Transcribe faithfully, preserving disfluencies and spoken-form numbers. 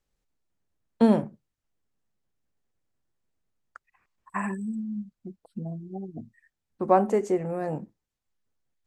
응. 아, 그렇구나. 두 번째 질문.